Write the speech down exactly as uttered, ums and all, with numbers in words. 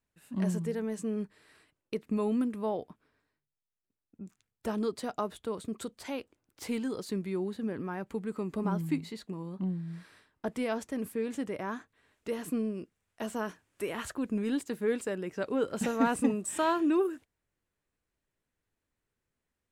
Mm. Altså det der med sådan et moment, hvor der er nødt til at opstå sådan total tillid og symbiose mellem mig og publikum på en meget mm. fysisk måde. Mm. Og det er også den følelse, det er. Det er sådan, altså, det er sgu den vildeste følelse at lægge sig ud, og så var sådan, så nu